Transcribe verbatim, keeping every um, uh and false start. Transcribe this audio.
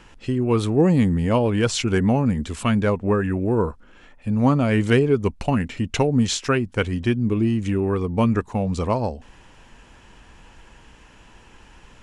He was worrying me all yesterday morning to find out where you were, and when I evaded the point, he told me straight that he didn't believe you were the Bundercombes at all.